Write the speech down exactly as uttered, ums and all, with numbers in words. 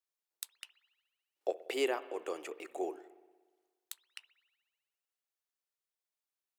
Opira odonjo e gol.